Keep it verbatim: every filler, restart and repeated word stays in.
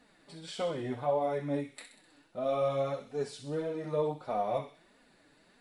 To show you how I make uh, this really low carb